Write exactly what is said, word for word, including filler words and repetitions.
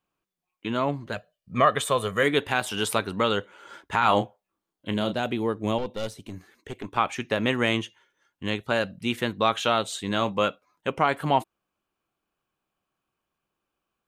You know, that Marc Gasol's a very good passer, just like his brother, Pau. You know, that'd be working well with us. He can pick and pop, shoot that mid-range. You know, he can play that defense, block shots, you know, but he'll probably come off